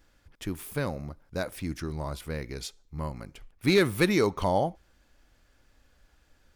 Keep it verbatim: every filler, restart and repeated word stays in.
to film that future Las Vegas moment. Via video call,